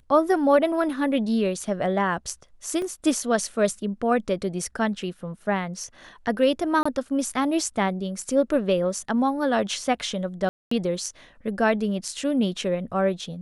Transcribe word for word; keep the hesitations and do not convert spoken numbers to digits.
Although more than one hundred years have elapsed since this was first imported to this country from France, a great amount of misunderstanding still prevails among a large section of dog breeders regarding its true nature and origin.